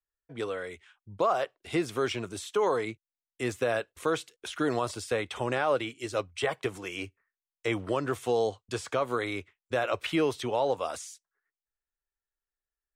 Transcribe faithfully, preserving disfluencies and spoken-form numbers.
vocabulary. But his version of the story is that first Scruton wants to say tonality is objectively a wonderful discovery that appeals to all of us.